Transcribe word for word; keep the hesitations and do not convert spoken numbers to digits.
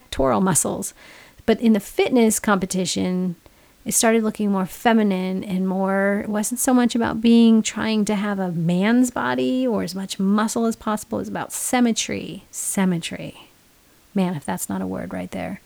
pectoral muscles. But in the fitness competition, it started looking more feminine and more, it wasn't so much about being, trying to have a man's body or as much muscle as possible. It was about symmetry, symmetry. Man, if that's not a word right there.